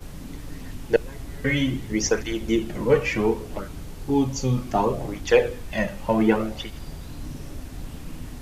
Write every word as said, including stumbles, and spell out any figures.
The library recently did a roadshow on Hu Tsu Tau Richard and Owyang Chi.